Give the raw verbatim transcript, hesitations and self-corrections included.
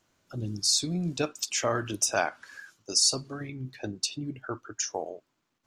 An ensuing depth-charge attack, the submarine continued her patrol.